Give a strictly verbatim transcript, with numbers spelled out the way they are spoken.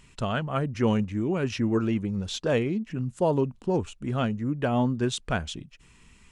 time I joined you as you were leaving the stage and followed close behind you down this passage.